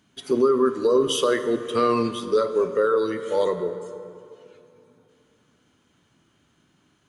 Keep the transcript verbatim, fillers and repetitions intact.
delivered low cycle tones that were barely audible.